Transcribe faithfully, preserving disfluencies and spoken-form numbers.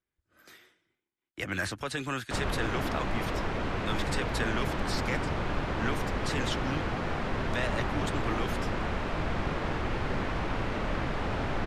Jamen altså, prøv at tænke på, når vi skal til at betale luftafgift, når vi skal til at betale luftskat, lufttilskud. Hvad er kursen på luft?